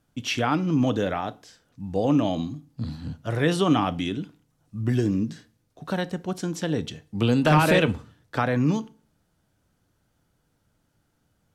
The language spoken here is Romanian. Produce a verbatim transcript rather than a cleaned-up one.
Politician moderat, bon om, uh-huh. rezonabil, blând, cu care te poți înțelege. Blând, dar ferm. Care nu